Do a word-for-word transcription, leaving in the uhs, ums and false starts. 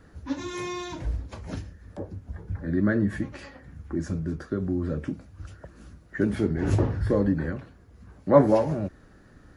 Elle est magnifique, présente de très beaux atouts. Jeune femelle, extraordinaire. On va voir.